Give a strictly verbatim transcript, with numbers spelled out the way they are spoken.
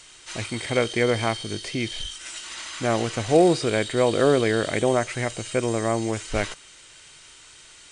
I can cut out the other half of the teeth. Now with the holes that I drilled earlier, I don't actually have to fiddle around with uh,